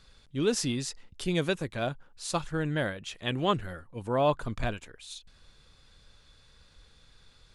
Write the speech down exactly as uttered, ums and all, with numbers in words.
Ulysses, king of Ithaca, sought her in marriage and won her over all competitors.